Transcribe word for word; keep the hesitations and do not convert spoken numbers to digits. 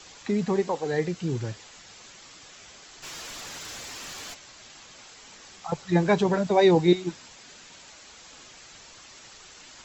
की भी थोड़ी पॉपुलैरिटी थी उधर। अब प्रियंका चोपड़ा तो भाई होगी ही।